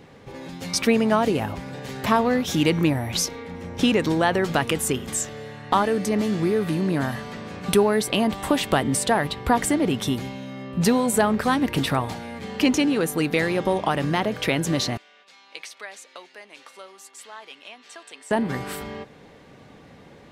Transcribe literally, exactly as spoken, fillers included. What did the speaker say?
Streaming audio, power heated mirrors, heated leather bucket seats, auto dimming rear view mirror, doors and push button start proximity key, dual zone climate control, continuously variable automatic transmission, express open and close sliding and tilting sunroof.